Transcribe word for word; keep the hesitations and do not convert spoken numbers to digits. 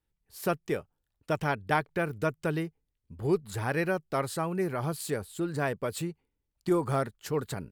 सत्य तथा डाक्टर दत्तले भूत झारेर तर्साउने रहस्य सुल्झाएपछि त्यो घर छोड्छन्।